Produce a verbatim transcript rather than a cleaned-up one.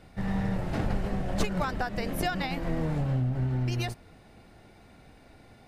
cinquanta, attenzione, video